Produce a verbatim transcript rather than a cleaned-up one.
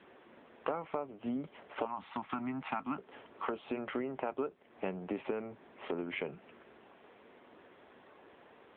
Darfaz D for sulfamin tablet, crescentine tablet, and D S M solution.